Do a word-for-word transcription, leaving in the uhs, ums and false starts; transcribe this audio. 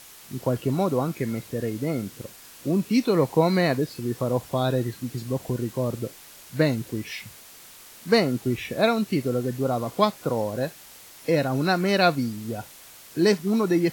in qualche modo anche metterei dentro. Un titolo come, adesso vi farò fare, ti, ti sblocco un ricordo, Vanquish. Vanquish era un titolo che durava quattro ore, era una meraviglia. Le, uno degli